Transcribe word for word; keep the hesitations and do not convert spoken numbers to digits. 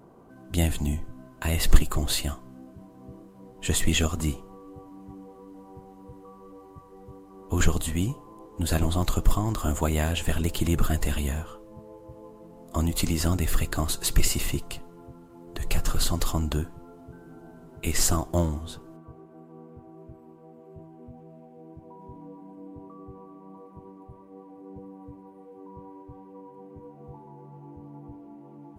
Bienvenue à Esprit Conscient. Je suis Jordi. Aujourd'hui, nous allons entreprendre un voyage vers l'équilibre intérieur en utilisant des fréquences spécifiques de quatre cent trente-deux et cent onze.